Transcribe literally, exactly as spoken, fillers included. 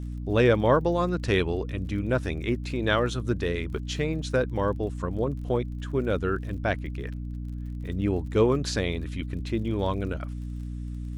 Lay a marble on the table and do nothing eighteen hours of the day but change that marble from one point to another and back again, and you will go insane if you continue long enough.